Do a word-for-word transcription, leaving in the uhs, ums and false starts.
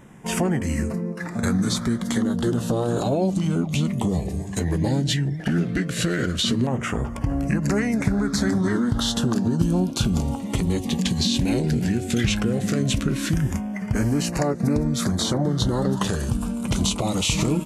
It's funny to you, and this bit can identify all the herbs that grow and reminds you you're a big fan of cilantro. Your brain can retain lyrics to a really old tune connected to the smell of your first girlfriend's perfume. And this part knows when someone's not okay. You can spot a stroke